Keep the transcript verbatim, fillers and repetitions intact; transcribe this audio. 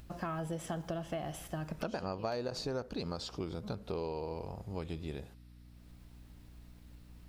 a casa e salto la festa, capisci? Vabbè, ma vai la sera prima, scusa, tanto voglio dire.